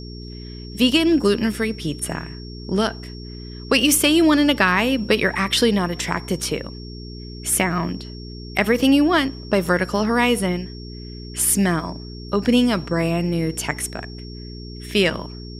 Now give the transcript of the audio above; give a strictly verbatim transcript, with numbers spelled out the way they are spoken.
Vegan gluten-free pizza. Look. What you say you want in a guy, but you're actually not attracted to. Sound. Everything You Want by Vertical Horizon. Smell. Opening a brand new textbook. Feel.